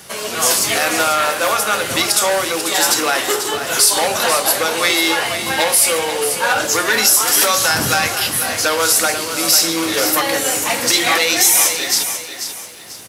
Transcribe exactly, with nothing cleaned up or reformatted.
And uh, that was not a big tour, you know, we just did like small clubs, but we also, we really felt that like, there was like B C U, the fucking big bass.